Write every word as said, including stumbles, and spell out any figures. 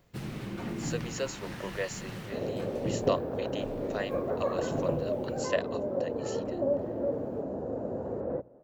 Services were progressively restored within five hours from the onset of the incident.